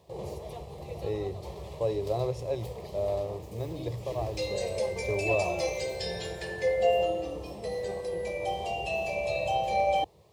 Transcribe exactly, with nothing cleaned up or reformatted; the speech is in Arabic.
ايه طيب انا بسألك آه من اللي اخترع الجوال؟